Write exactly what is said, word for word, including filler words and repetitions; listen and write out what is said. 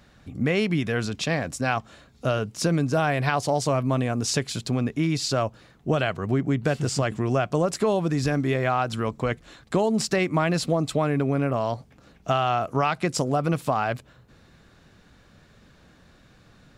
Maybe there's a chance. Now, uh, Simmons, I, and House also have money on the Sixers to win the East, so whatever. We we bet this like roulette. But let's go over these N B A odds real quick. Golden State minus one twenty to win it all. Uh, Rockets eleven to five.